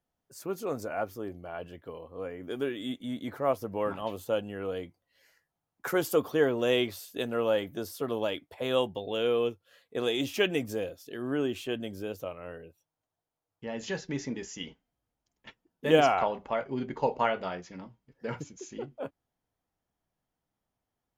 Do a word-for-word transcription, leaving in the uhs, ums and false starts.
Switzerland's absolutely magical. Like you, you cross the border, and all of a sudden you're like crystal clear lakes, and they're like this sort of like pale blue. It, like, it shouldn't exist. It really shouldn't exist on Earth. Yeah, it's just missing the sea. Then yeah, it's called par- it would be called paradise, you know, if there was a sea.